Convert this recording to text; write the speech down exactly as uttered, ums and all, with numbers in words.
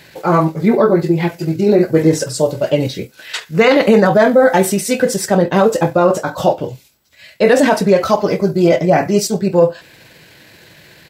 Um, you are going to be have to be dealing with this sort of energy. Then in November, I see secrets is coming out about a couple. It doesn't have to be a couple. It could be, yeah, these two people.